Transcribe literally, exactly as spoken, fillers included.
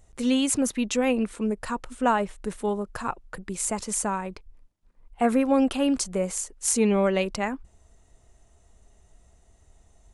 The lees must be drained from the cup of life before the cup could be set aside. Everyone came to this, sooner or later.